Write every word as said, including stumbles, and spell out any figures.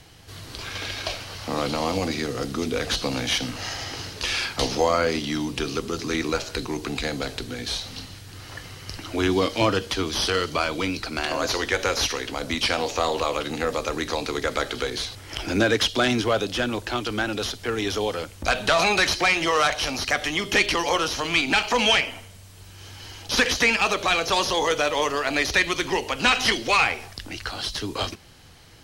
All right, now I want to hear a good explanation of why you deliberately left the group and came back to base. We were ordered to, sir, by Wing Command. All right, so we get that straight. My B channel fouled out. I didn't hear about that recall until we got back to base. Then that explains why the General countermanded a superior's order. That doesn't explain your actions, Captain. You take your orders from me, not from Wing. Sixteen other pilots also heard that order, and they stayed with the group, but not you. Why? Because two of